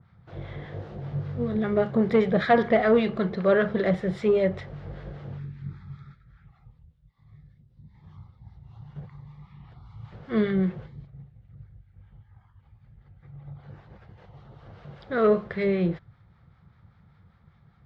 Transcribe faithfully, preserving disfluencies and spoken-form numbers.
ولا ما كنتش دخلت قوي وكنت بره في الاساسيات؟ امم. اوكي.